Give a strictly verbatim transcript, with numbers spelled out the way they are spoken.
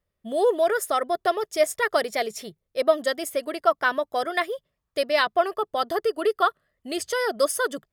ମୁଁ ମୋର ସର୍ବୋତ୍ତମ ଚେଷ୍ଟା କରିଚାଲିଛି, ଏବଂ ଯଦି ସେଗୁଡ଼ିକ କାମ କରୁନାହିଁ, ତେବେ ଆପଣଙ୍କ ପଦ୍ଧତିଗୁଡ଼ିକ ନିଶ୍ଚୟ ଦୋଷଯୁକ୍ତ।